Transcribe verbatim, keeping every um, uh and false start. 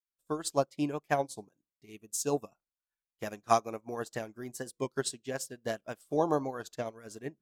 first Latino councilman, David Silva. Kevin Coughlin of Morristown Green says Booker suggested that a former Morristown resident,